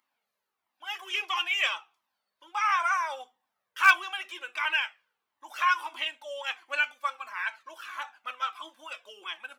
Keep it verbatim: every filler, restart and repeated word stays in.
มึงให้กูยิ้มตอนนี้เหรอมึงบ้าเปล่าข้าวกูยังไม่ได้กินเหมือนกันน่ะลูกค้าคอมเพลนกูไงเวลากูฟังปัญหาลูกค้ามันมาพูดพูดกับกูไงไม่ได้